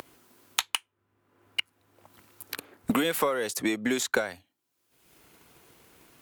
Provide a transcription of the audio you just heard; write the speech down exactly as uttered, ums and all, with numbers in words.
Green forest with blue sky.